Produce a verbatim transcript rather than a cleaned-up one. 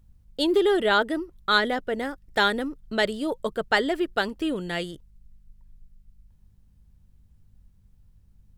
ఇందులో రాగం, ఆలాపన, తానం మరియు ఒక పల్లవి పంక్తి ఉన్నాయి.